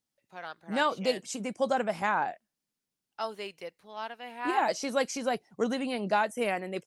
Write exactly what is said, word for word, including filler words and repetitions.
put on production? No, they she, they pulled out of a hat. Oh, they did pull out of a hat? Yeah, she's like, she's like, we're leaving it in God's hand, and they